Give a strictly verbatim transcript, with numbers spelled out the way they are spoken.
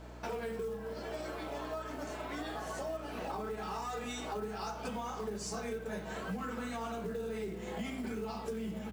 அவருடைய ஆவி, அவருடைய ஆத்மா, அவருடைய சரீரத்தை முழுமையான விடுதலை இன்று ராத்திரி